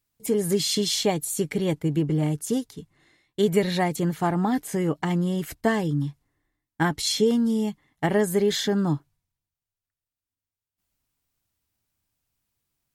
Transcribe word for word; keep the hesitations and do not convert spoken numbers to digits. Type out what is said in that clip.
защищать секреты библиотеки и держать информацию о ней в тайне. Общение разрешено.